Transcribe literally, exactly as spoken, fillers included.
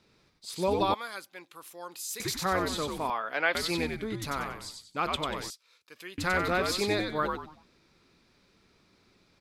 Slow Llama has been performed six times so far, and I've seen it three times, not twice. The three times I've seen it were...